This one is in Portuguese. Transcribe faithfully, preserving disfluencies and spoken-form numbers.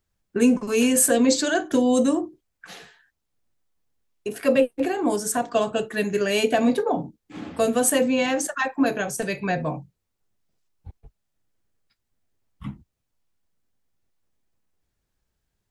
linguiça, mistura tudo e fica bem cremoso, sabe? Coloca creme de leite, é muito bom. Quando você vier, você vai comer para você ver como é bom.